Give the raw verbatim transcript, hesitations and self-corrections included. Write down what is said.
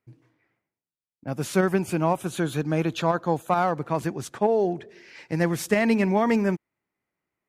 Now the servants and officers had made a charcoal fire because it was cold, and they were standing and warming them.